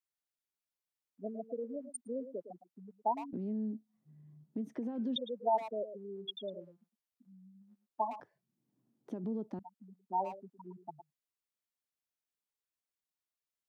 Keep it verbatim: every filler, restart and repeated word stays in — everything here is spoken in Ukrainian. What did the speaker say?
Вона перевірила свої Він він сказав дуже відверто і щиро. М, Так, це було так.